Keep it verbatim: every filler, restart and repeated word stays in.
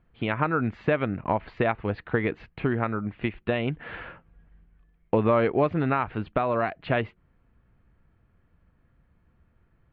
one hundred seven off Southwest Cricket's two hundred fifteen, although it wasn't enough as Ballarat chased